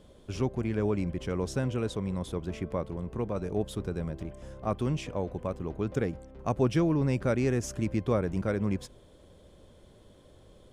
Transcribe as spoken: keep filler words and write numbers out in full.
Jocurile Olimpice Los Angeles o mie nouă sute optzeci și patru, în proba de opt sute de metri. Atunci a ocupat locul trei. Apogeul unei cariere sclipitoare din care nu lipsea